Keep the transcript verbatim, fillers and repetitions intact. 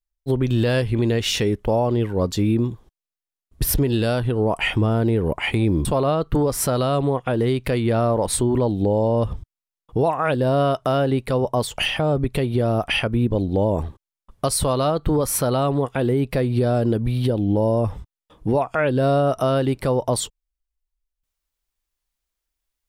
أعوذ بالله من الشيطان الرجيم بسم الله الرحمن الرحيم الصلاة والسلام عليك يا رسول الله وعلى آلك وأصحابك يا حبيب الله الصلاة والسلام عليك يا نبي الله وعلى آلك وأصحابك